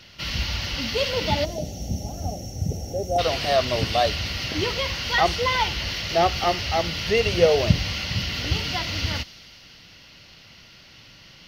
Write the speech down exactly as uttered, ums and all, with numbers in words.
Give me the light. Wow. Maybe I don't have no light. You get flashlight. No, I'm, I'm, I'm videoing.